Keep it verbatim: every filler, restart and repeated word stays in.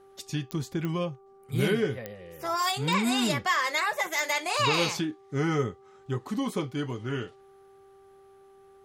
きちっとしてるわ。ねえ。いやいやいやそういんだね、うん。やっぱアナウンサーさんだね。素晴らしい。うん。いや、工藤さんといえばね、